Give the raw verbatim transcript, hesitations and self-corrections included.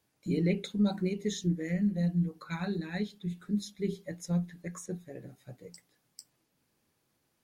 Die elektromagnetischen Wellen werden lokal leicht durch künstlich erzeugte Wechselfelder verdeckt.